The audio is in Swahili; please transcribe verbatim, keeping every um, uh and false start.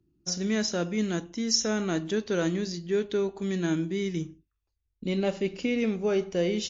asilimia sabini na tisa na joto la nyuzi joto kumi na mbili. Ninafikiri mvua itaisha